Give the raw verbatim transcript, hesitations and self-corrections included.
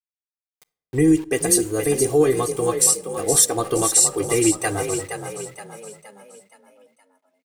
Nüüd peetakse teda veidi hoolimatumaks ja oskamatumaks kui David Cameron.